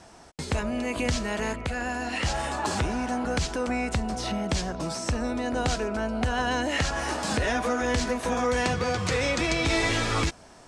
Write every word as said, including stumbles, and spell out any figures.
내게 날아가 꿈이란 것도 잊은 채 나 웃으며 너를 만나 Never ending forever baby